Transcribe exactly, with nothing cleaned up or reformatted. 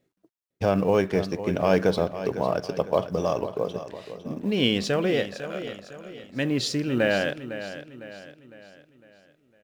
Ihan oikeastikin aika sattumaa, että se tapasi Bela-Lugoa sitten. Niin, se oli, meni silleen,